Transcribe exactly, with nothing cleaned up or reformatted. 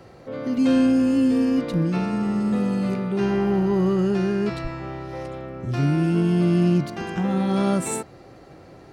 Lead me, Lord, lead us